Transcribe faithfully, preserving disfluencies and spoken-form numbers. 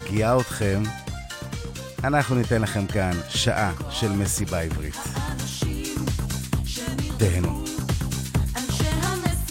גאה אתכם, אנחנו ניתן לכם כאן שעה של מסיבה עברית. תהנו.